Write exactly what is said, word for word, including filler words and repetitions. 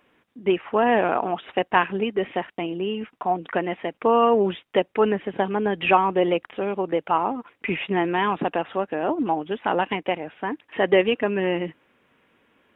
des fois, euh, on se fait parler de certains livres qu'on ne connaissait pas ou c'était pas nécessairement notre genre de lecture au départ. Puis finalement, on s'aperçoit que, oh mon Dieu, ça a l'air intéressant. Ça devient comme euh,